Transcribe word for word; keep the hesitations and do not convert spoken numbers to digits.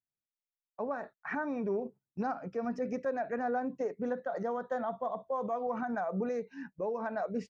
Awak, hang tu nak ke macam kita nak kena lantik pi letak jawatan apa-apa baru hang nak boleh baru hang nak habis